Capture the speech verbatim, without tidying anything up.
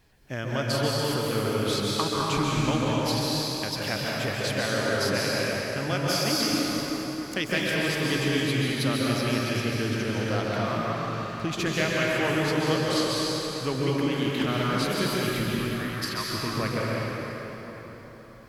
And let's look for those opportune moments, as Captain Jack Sparrow would say, and let's see. Hey, thanks for listening to Get Your News and Views on Disney and Disney Biz Journal dot com. Please check out my four recent books, The Weekly Economist, fifty-two Sounds like a